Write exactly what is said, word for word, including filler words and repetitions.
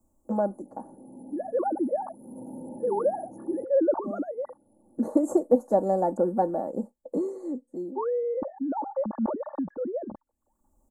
Semántica. Sin echarle la culpa a nadie. Sí.